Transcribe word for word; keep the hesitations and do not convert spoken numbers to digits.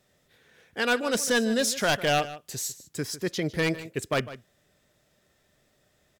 And I want to send this track out to, to Stitching Pink. It's by